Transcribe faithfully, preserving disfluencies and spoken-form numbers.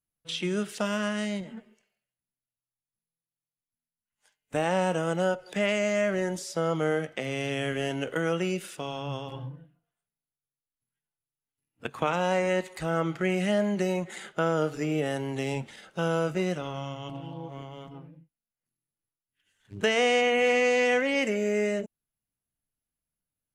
you find that on a pear in summer air in early fall, the quiet comprehending of the ending of it all. There it is.